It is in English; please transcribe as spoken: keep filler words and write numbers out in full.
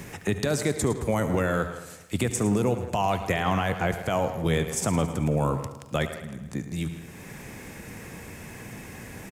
It does get to a point where it gets a little bogged down, I, I felt, with some of the more, like, the, the